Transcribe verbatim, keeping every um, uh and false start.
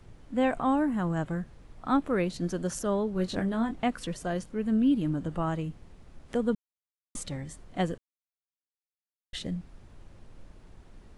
There are, however, operations of the soul which are not exercised through the medium of the body, though the body ministers as its function.